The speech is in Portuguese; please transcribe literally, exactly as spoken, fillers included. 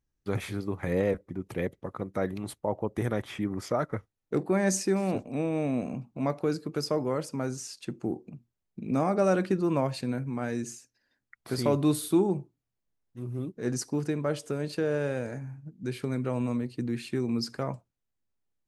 artistas do rap, do trap, pra cantar ali nos palcos alternativos, saca? Eu conheci Isso. um, um- uma coisa que o pessoal gosta, mas, tipo, não a galera aqui do norte, né? Mas o pessoal Sim. do sul, Uhum. eles curtem bastante. É... Deixa eu lembrar o nome aqui do estilo musical.